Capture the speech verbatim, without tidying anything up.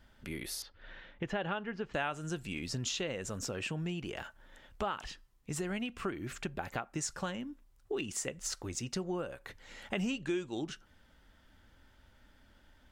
abuse. It's had hundreds of thousands of views and shares on social media. But is there any proof to back up this claim? We set Squizzy to work, and he Googled